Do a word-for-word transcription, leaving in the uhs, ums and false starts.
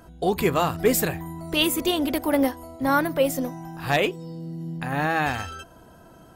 ஓகேவா? பேசுறேன். பேசிட்டு என்கிட்ட கொடுங்க, நானும் பேசணும். ஹை. ஆ